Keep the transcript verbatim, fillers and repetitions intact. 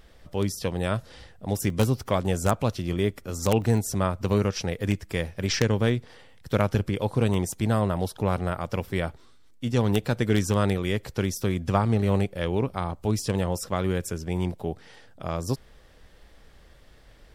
Poisťovňa musí bezodkladne zaplatiť liek Zolgensma dvojročnej Editke Rischerovej, ktorá trpí ochorením spinálna muskulárna atrofia. Ide o nekategorizovaný liek, ktorý stojí dva milióny eur a poisťovňa ho schváľuje cez výnimku.